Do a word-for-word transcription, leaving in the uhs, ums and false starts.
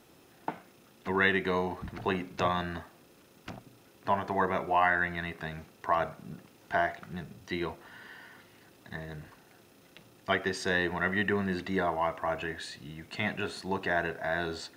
ready to go, complete, done. Don't have to worry about wiring anything, prod pack deal. And like they say, whenever you're doing these D I Y projects, you can't just look at it as